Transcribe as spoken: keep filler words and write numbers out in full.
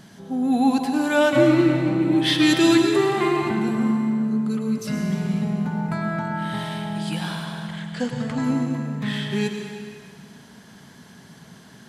Утро лишь дует на груди, ярко пышет